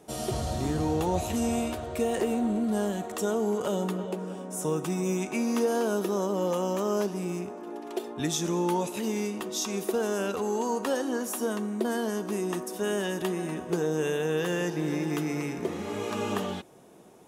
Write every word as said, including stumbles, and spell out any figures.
لروحي كأنك توأم صديقي يا غالي، لجروحي شفاء وبلسم ما بتفارق بالي.